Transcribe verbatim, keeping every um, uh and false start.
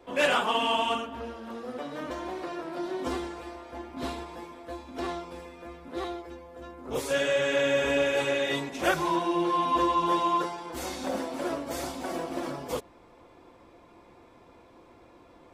برهان حسین که بود